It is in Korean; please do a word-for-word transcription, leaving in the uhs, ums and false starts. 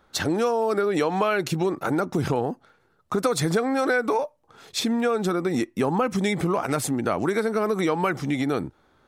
작년에도 연말 기분 안 났고요. 그렇다고 재작년에도 십 년 전에도 연말 분위기 별로 안 났습니다. 우리가 생각하는 그 연말 분위기는